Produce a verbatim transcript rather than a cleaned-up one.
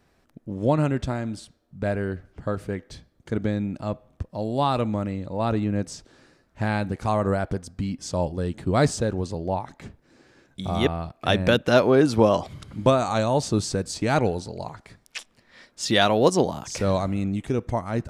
one hundred times better, perfect. Could have been up a lot of money, a lot of units. Had the Colorado Rapids beat Salt Lake, who I said was a lock. Yep, uh, I bet that way as well. But I also said Seattle was a lock. Seattle was a lock. So, I mean, you could have. Par- I,